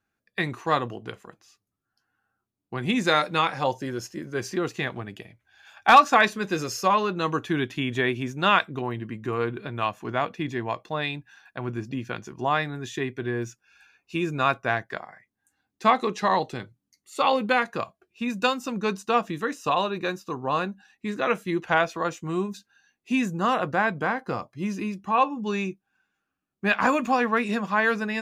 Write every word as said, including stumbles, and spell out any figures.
incredible difference. When he's out, not healthy, the, the Steelers can't win a game. Alex Highsmith is a solid number two to T J. He's not going to be good enough without T J Watt playing and with his defensive line in the shape it is. He's not that guy. Taco Charlton, solid backup. He's done some good stuff. He's very solid against the run. He's got a few pass rush moves. He's not a bad backup. He's he's probably, man, I would probably rate him higher than